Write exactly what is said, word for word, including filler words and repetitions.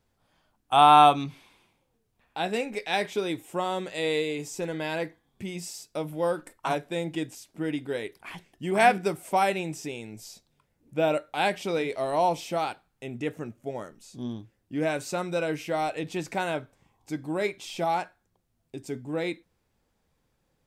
Um, I think actually from a cinematic piece of work, I, I think it's pretty great. I, you have I, the fighting scenes that are actually are all shot in different forms. Mm. You have some that are shot. It's just kind of, it's a great shot. It's a great